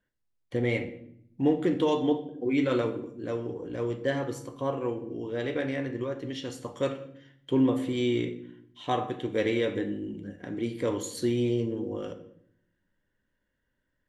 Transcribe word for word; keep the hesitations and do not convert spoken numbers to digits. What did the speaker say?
تمام. ممكن تقعد مدة طويلة لو لو لو الذهب استقر، وغالبا يعني دلوقتي مش هيستقر طول ما في حرب تجارية بين أمريكا والصين و...